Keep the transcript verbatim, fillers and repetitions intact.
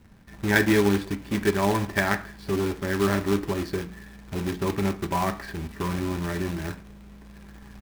The idea was to keep it all intact so that if I ever had to replace it, I would just open up the box and throw a new one right in there.